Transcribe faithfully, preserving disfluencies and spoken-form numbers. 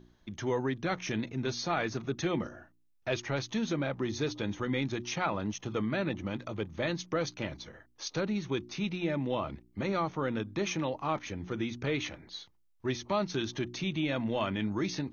to a reduction in the size of the tumor, as trastuzumab resistance remains a challenge to the management of advanced breast cancer. Studies with T D M one may offer an additional option for these patients. Responses to T D M one in recent